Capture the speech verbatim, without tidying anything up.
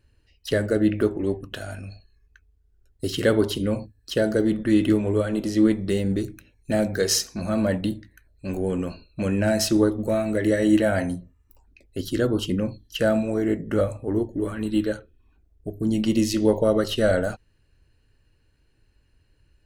kyagabiddwa ku Lwokutaano. Ekirabo kino kyagabiddwa eri omulwanirizi w'eddembe Nagas Muhammad ng'ono munnansi w'eggwanga lya Iran. Ekirabo kino kyamuweereddwa olw'okulwanirira okunyigirizibwa kw'abakyala